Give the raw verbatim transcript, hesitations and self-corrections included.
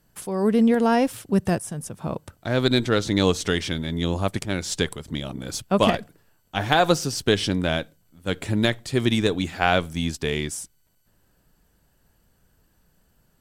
forward in your life with that sense of hope. I have an interesting illustration, and you'll have to kind of stick with me on this. Okay. But I have a suspicion that the connectivity that we have these days